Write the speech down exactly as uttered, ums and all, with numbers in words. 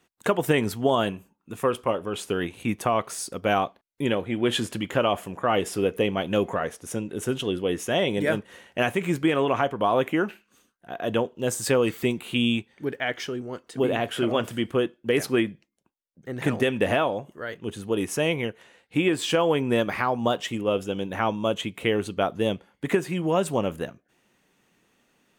a couple things. One, the first part, verse three, he talks about, you know, he wishes to be cut off from Christ so that they might know Christ. It's essentially is what he's saying. And, yeah. and and I think he's being a little hyperbolic here. I don't necessarily think he would actually want to would be actually want off. to be put basically yeah. condemned hell. to hell, right? Which is what he's saying here. He is showing them how much he loves them and how much he cares about them because he was one of them.